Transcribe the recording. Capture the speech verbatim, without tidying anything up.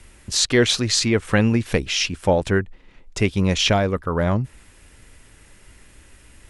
Scarcely see a friendly face, she faltered, taking a shy look around.